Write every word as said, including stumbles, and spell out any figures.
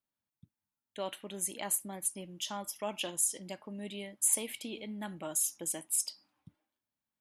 Dort wurde sie erstmals neben Charles Rogers in der Komödie "Safety in Numbers" besetzt.